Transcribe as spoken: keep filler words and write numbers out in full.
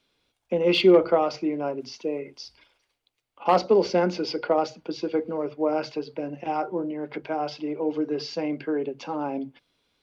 an issue across the United States. Hospital census across the Pacific Northwest has been at or near capacity over this same period of time.